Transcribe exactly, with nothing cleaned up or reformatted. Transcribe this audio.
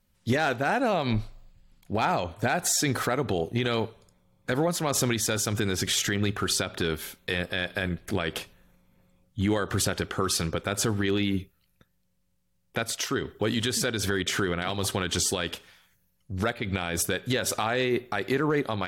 Yeah, that, um, wow, that's incredible. You know, every once in a while somebody says something that's extremely perceptive and, and, and like, you are a perceptive person, but that's a really, that's true. What you just said is very true. And I almost want to just like recognize that, yes, I, I iterate on my